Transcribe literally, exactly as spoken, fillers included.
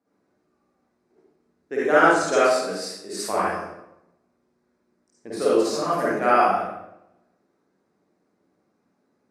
that God's justice is final. And so sovereign God